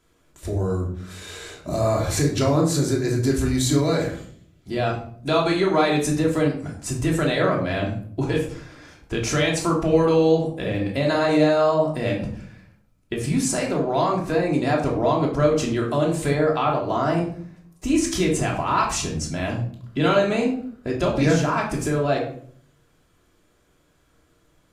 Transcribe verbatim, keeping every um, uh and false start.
for uh, Saint John's as it, as it did for U C L A. Yeah. No, but you're right. It's a different it's a different era, man, with the transfer portal and N I L. And if you say the wrong thing and you have the wrong approach and you're unfair, out of line, these kids have options, man. You know what I mean? Don't be yeah. shocked if they're like,